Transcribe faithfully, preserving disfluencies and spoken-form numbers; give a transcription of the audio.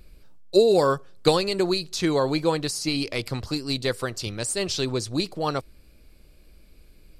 Or going into week two, are we going to see a completely different team? Essentially, was week one of